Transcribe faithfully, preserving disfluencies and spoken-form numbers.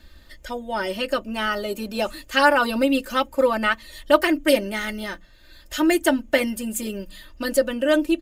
ถวายให้กับงานเลยทีเดียวถ้าเรายังไม่มีครอบครัวนะแล้วการเปลี่ยนงานเนี่ยถ้าไม่จำเป็นจริงๆมันจะเป็นเรื่องที่